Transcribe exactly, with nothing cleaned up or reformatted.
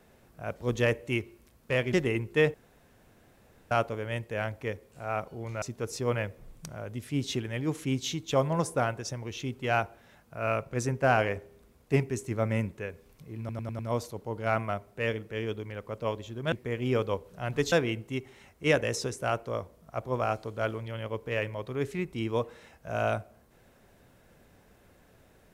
eh, progetti per il richiedente. Dato ovviamente anche a una situazione eh, difficile negli uffici, ciò nonostante siamo riusciti a eh, presentare tempestivamente il nostro programma per il periodo duemilaquattordici duemilaventi, il periodo antecedente, e adesso è stato approvato dall'Unione Europea in modo definitivo. Eh,